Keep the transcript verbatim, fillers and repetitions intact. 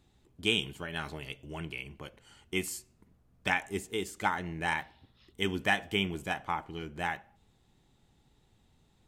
games. Right now it's only one game, but it's that it's it's gotten that it was that game was that popular that